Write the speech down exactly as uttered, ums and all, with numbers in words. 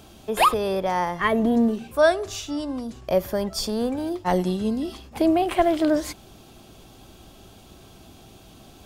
Terceira. Aline. Fantine. É Fantine. Aline. Tem bem cara de Luciana.